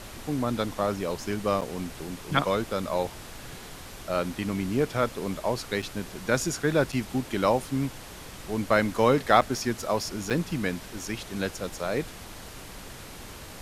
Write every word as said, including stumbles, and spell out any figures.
man dann quasi auf Silber und, und, und Ja. Gold dann auch ähm, denominiert hat und ausrechnet. Das ist relativ gut gelaufen. Und beim Gold gab es jetzt aus Sentiment-Sicht in letzter Zeit